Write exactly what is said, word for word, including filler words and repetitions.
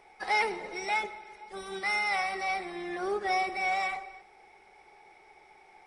أهلكت مالا لبدا